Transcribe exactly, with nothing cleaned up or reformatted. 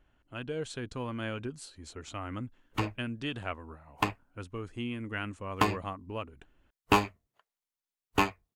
I dare say Tolomeo did see Sir Simon, and did have a row, as both he and grandfather were hot-blooded.